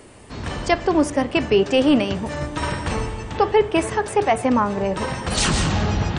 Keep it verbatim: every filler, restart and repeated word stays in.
जब तुम उस घर के बेटे ही नहीं हो तो फिर किस हक से पैसे मांग रहे हो?